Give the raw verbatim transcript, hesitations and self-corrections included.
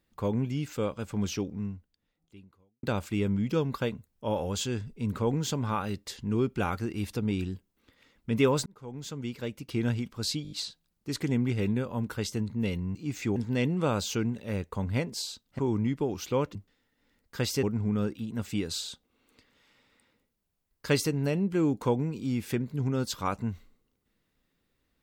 kongen lige før reformationen. Det er en konge, der er flere myter omkring, og også en konge, som har et noget blakket eftermæle. Men det er også en konge, som vi ikke rigtig kender helt præcis. Det skal nemlig handle om Christian den anden i fjorten. Den anden var søn af kong Hans på Nyborg Slot, Christian fjorten enogfirs. Christian den anden blev kongen i femten tretten.